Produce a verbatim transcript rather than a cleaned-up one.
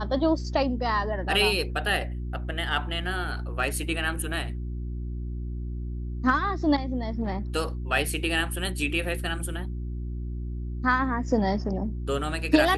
था जो उस टाइम पे आया करता अरे था। पता है, अपने आपने ना वाई सिटी का नाम सुना है? हाँ सुना है सुना है सुना है। तो वाई सिटी का नाम सुना है, जी टी ए फाइव का नाम सुना है? हाँ हाँ सुना है सुना है। दोनों में के खेला